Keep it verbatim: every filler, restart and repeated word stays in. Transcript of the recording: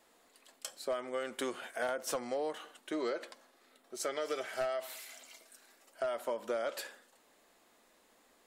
So I'm going to add some more to it. It's another half half of that.